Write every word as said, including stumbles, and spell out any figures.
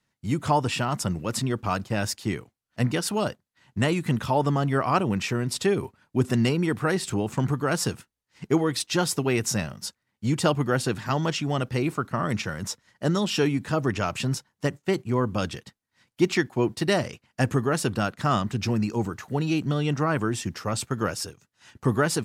You call the shots on what's in your podcast queue. And guess what? Now you can call them on your auto insurance too with the Name Your Price tool from Progressive. It works just the way it sounds. You tell Progressive how much you want to pay for car insurance, and they'll show you coverage options that fit your budget. Get your quote today at Progressive dot com to join the over twenty-eight million drivers who trust Progressive. Progressive